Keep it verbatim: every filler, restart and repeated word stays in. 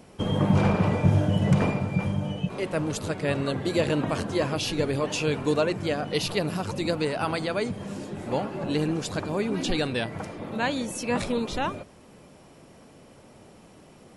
Eta mustraken bigarren partia hasi gabe hotz Godaletia eskian hartu gabe amaia bai. Bon, lehen mustraka hoi untsa igandea. Bai, zigarri untsa.